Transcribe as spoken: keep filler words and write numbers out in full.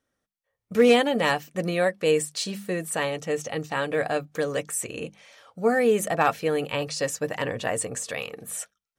Brianna Neff, the New York-based chief food scientist and founder of Brelixi, worries about feeling anxious with energizing strains.